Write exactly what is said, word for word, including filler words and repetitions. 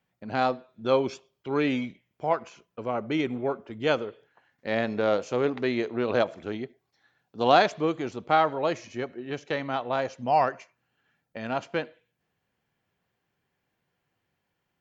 and how those three parts of our being work together. And uh, so it'll be real helpful to you. The last book is The Power of Relationship. It just came out last March, and I spent